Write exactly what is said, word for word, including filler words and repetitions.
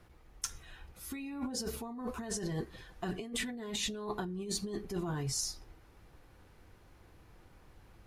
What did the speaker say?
Freer was a former president of International Amusement Device.